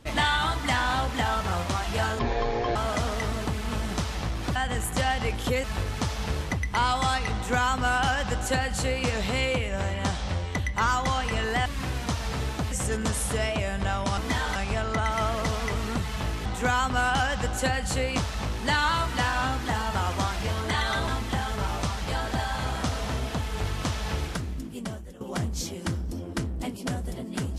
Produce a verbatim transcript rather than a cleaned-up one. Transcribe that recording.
Blow, blow, blow, I want your love. Other started kiss. I want your drama, the touch of your hand. I want your left in the sand. I want your love. Drama, the touch of your love, love, love. I want your love, love, I want your love. You know that I want you, and you know that I need you.